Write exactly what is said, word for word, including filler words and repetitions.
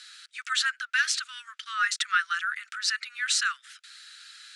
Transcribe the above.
You present the best of all replies to my letter in presenting yourself.